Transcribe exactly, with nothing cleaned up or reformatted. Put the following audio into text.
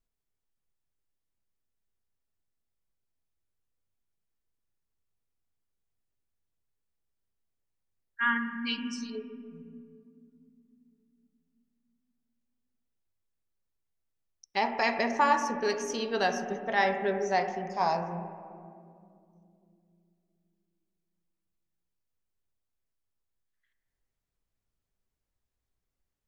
Ah, entendi. É, é, é fácil, flexível, dá super pra improvisar aqui em casa.